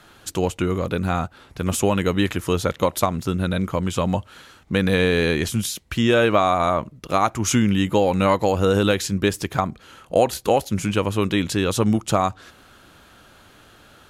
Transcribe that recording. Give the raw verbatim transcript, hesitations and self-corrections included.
store styrker, og den her, den har Zorniger virkelig fået sat godt sammen, siden han ankom i sommer. Men øh, jeg synes, Piri var ret usynlig i går. Nørgaard havde heller ikke sin bedste kamp. Austin synes jeg var så en del til, og så Mukhtar.